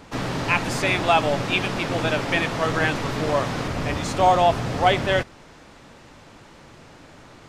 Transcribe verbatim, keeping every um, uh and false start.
at the same level, even people that have been in programs before, and you start off right there.